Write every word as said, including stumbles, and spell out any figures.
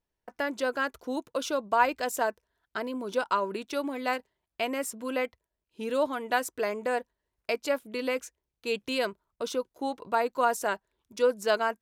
आतां जगांत खूब अश्यो बायक आसात आनी म्हज्यो आवडीच्यो म्हणल्यार NS bullet, Hero Honda Splendor, HF deluxe, KTM अश्यो खूब बायको आसा ज्यो जगांत